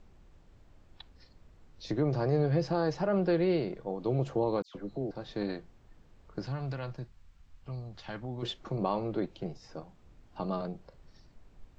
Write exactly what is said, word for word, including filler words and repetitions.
지금 다니는 회사의 사람들이 어, 너무 좋아가지고 사실 그 사람들한테 좀 잘 보고 싶은 마음도 있긴 있어. 다만